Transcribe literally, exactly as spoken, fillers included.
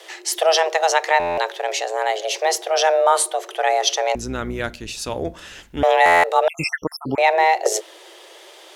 stróżem tego zakrętu, na którym się znaleźliśmy, stróżem mostów, które jeszcze między nami jakieś są, bo my potrzebujemy z